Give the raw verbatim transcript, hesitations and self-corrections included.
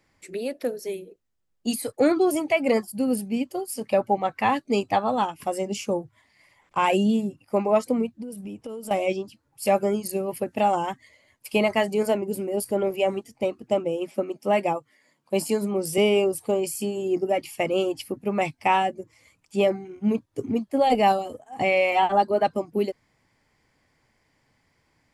Os Beatles e. Isso, um dos integrantes dos Beatles, que é o Paul McCartney, estava lá fazendo show. Aí, como eu gosto muito dos Beatles, aí a gente se organizou, foi pra lá. Fiquei na casa de uns amigos meus que eu não via há muito tempo também, foi muito legal. Conheci uns museus, conheci lugar diferente, fui pro mercado, tinha muito, muito legal. É, a Lagoa da Pampulha